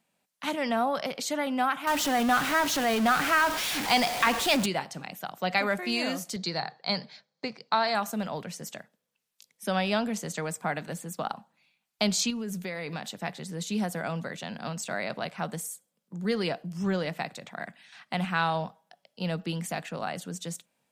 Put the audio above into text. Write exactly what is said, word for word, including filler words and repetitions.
I don't know, should I not have, should I not have, should I not have? And I can't do that to myself. Like, Good I refuse to do that. And I also am an older sister. So my younger sister was part of this as well. And she was very much affected. So she has her own version, own story of like how this really, really affected her and how, you know, being sexualized was just